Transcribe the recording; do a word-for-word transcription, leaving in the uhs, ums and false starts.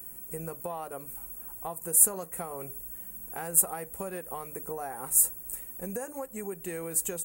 in the bottom of the silicone as I put it on the glass. And then what you would do is just